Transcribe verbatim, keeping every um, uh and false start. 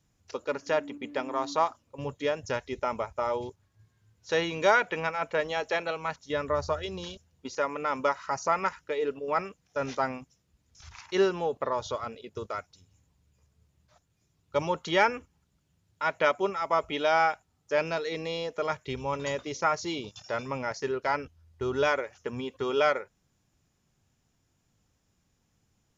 bekerja di bidang rosok, kemudian jadi tambah tahu. Sehingga dengan adanya channel Mas Jian Rosok ini bisa menambah khasanah keilmuan tentang ilmu perosokan itu tadi. Kemudian adapun apabila channel ini telah dimonetisasi dan menghasilkan dolar demi dolar,